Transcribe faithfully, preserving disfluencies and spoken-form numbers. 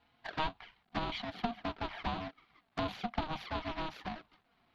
trois. Dans les chansons francophones, ainsi que les soirées danseuses.